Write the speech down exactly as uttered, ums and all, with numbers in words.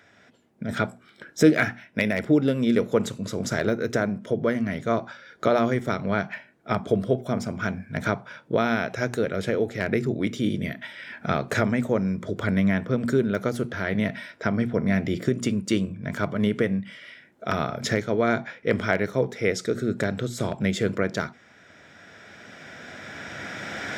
นะครับซึ่งอ่ะไหนๆพูดเรื่องนี้เดี๋ยวคนสงสัยแล้วอาจารย์พบว่ายังไงก็ก็เล่าให้ฟังว่าผมพบความสัมพันธ์นะครับว่าถ้าเกิดเราใช้ โอ เค อาร์ ได้ถูกวิธีเนี่ยทำให้คนผูกพันในงานเพิ่มขึ้นแล้วก็สุดท้ายเนี่ยทำให้ผลงานดีขึ้นจริงๆนะครับอันนี้เป็นใช้คำว่า empirical test ก็คือการทดสอบในเชิงประจักษ์